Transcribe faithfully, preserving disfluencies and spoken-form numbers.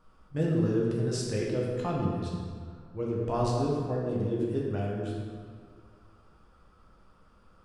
Men lived in a state of communism. Whether positive or negative, it matters